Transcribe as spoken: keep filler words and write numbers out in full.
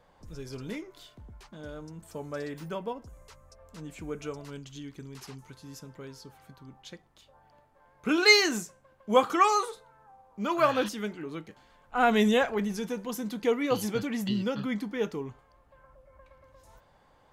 There is a link um, for my leaderboard, and if you wager on O N G, you can win some pretty decent prize, so feel free to check. Please! We're close? No, we're not even close, okay. I mean, yeah, we need the ten percent to carry, or this battle is not going to pay at all.